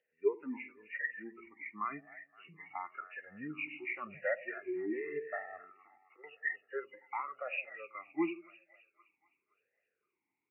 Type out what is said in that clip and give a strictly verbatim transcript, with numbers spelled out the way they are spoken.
להיות המחירים שהיו בחודש מאי, הכלכלנים חשבו שהמדד יעלה בטוב ביותר ב-ארבע עשיריות האחוז,